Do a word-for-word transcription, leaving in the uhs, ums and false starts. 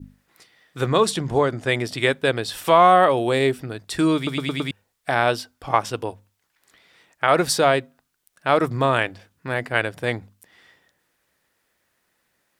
The most important thing is to get them as far away from the two of you as possible. Out of sight, out of mind, that kind of thing.